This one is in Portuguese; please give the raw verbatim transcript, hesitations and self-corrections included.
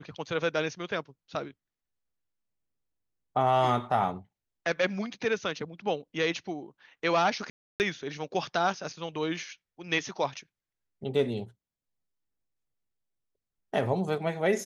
o que aconteceu na vida dela nesse meio tempo, sabe? Ah, tá. É, é muito interessante, é muito bom. E aí, tipo, eu acho que é isso. Eles vão cortar a Season dois nesse corte. Entendi. É, vamos ver como é que vai